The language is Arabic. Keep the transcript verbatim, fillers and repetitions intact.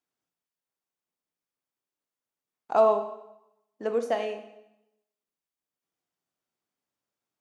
اه، لبورسعيد.